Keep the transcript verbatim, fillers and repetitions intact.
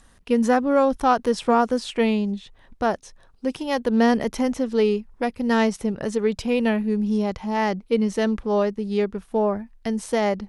Genzaburo thought this rather strange, but, looking at the man attentively, recognized him as a retainer whom he had had in his employ the year before, and said,